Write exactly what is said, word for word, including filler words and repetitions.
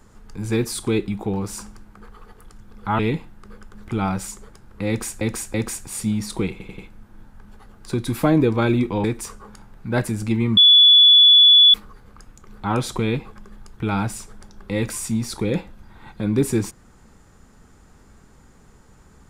z square equals r plus x x x c square. So to find the value of it, that is given by r square plus xc square, and this is